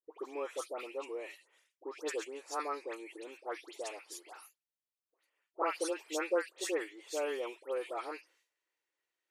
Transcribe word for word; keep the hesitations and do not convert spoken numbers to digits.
근무했었다는 점 외에 구체적인 사망 경위들은 밝히지 않았습니다. 하마스는 지난달 칠 일 이스라엘 영토에 가한